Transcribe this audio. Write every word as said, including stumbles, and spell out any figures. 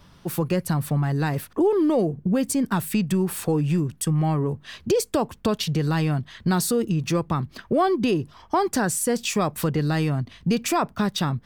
forget am for my life. Who know wetin I fit do for you tomorrow? This talk touch the lion, na so e drop am. One day, hunters set trap for the lion. The trap catch am.